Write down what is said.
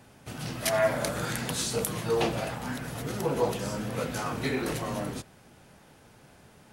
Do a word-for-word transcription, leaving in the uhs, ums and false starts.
Just up the hill. Where do you want to go, John? But um, get into the farm.